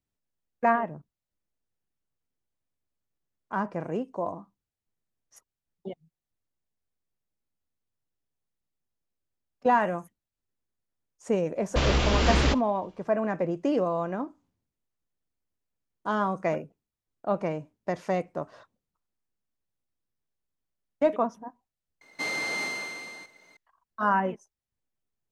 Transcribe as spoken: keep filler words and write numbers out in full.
Claro. Ah, qué rico. Bien. Claro. Sí, es, es como casi como que fuera un aperitivo, ¿no? Ah, ok. Ok, perfecto. ¿Qué cosa? Ay,